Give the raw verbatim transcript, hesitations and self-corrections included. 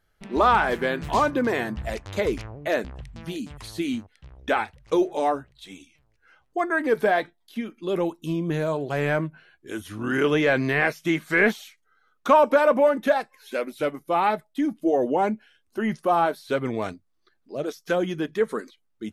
Live and on demand at K N V C dot org. Wondering if that cute little email lamb is really a nasty fish? Call Paddleborn Tech, seven seven five, two four one, three five seven one. Let us tell you the difference